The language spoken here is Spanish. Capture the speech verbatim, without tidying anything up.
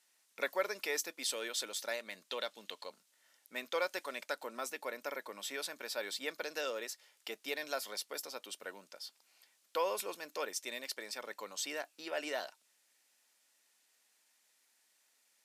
Recuerden que este episodio se los trae Mentora punto com. Mentora te conecta con más de cuarenta reconocidos empresarios y emprendedores que tienen las respuestas a tus preguntas. Todos los mentores tienen experiencia reconocida y validada.